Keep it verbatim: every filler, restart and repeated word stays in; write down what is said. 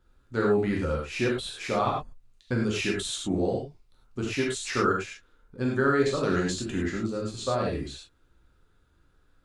There will be the ship's shop, and the ship's school, the ship's church, and various other institutions and societies.